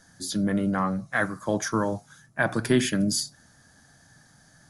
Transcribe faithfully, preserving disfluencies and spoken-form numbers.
used in many non-agricultural applications.